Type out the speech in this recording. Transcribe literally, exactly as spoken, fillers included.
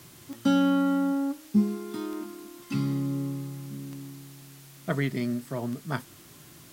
A reading from Matthew